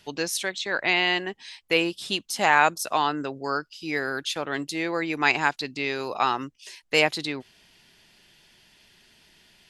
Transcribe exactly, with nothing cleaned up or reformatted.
district you're in, they keep tabs on the work your children do, or you might have to do, um, they have to do